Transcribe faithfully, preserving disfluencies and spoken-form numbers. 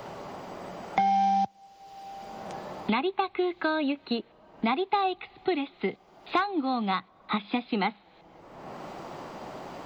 成田空港行き成田エクスプレスさん号が発車します。